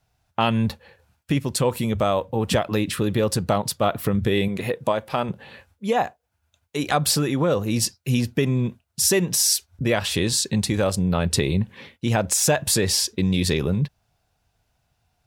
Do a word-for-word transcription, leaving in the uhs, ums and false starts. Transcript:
And people talking about, oh, Jack Leach, will he be able to bounce back from being hit by Pant? Yeah, he absolutely will. He's he's been, since the Ashes in two thousand nineteen, he had sepsis in New Zealand.